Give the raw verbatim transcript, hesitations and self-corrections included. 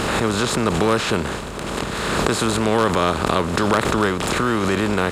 It was just in the bush, and this was more of a, a direct route through. They didn't actually